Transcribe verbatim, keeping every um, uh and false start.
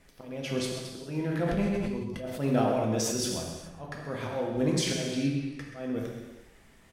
Financial responsibility in your company, you will definitely not want to miss this one. I'll cover how a winning strategy combined with